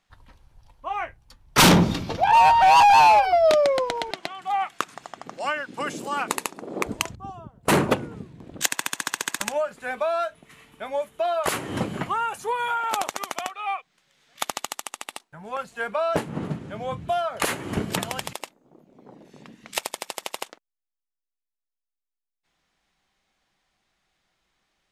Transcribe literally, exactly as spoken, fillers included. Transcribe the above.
Fire! Wired, push left. Number one, stand by. Number one, fire. Last round! Move out up. Number one, stand by. Number one, fire.